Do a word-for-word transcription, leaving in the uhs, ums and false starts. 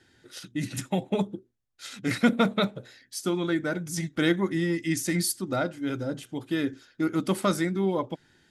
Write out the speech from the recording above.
Então, estou no lendário desemprego e, e sem estudar de verdade, porque eu, eu tô fazendo a